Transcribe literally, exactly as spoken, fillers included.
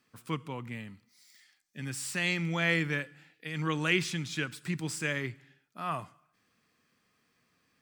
or football game. In the same way that in relationships, people say, oh,